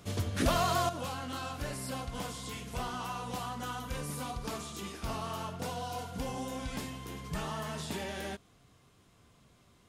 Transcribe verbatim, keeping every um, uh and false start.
Chwała na wysokości, chwała na wysokości, a pokój na ziemi.